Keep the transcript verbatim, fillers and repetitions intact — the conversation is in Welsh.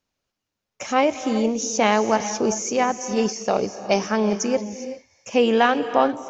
Caerhun Llew Arllwysiad Ieithoedd ehangdir Ceulan Bont